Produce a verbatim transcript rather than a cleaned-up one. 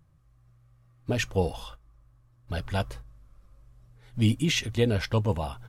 Mein Spruch, mein Blatt. Wie ich ein kleiner Stopper war,